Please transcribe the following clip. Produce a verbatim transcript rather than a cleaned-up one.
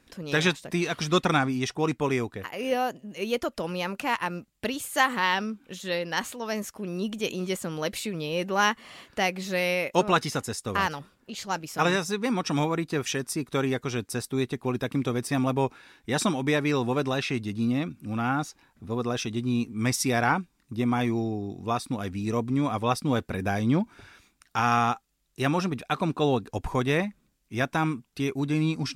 To nie Takže ty akože do Trnavy ideš kvôli polievke. Je to tomiamka a prisahám, že na Slovensku nikde inde som lepšiu nejedla, takže... Oplatí sa cestovať. Áno. Išla by som. Ale ja si viem, o čom hovoríte všetci, ktorí akože cestujete kvôli takýmto veciam, lebo ja som objavil vo vedľajšej dedine u nás, vo vedľajšej dedine mesiara, kde majú vlastnú aj výrobňu a vlastnú aj predajňu. A ja môžem byť v akomkoľvek obchode, ja tam tie údeny už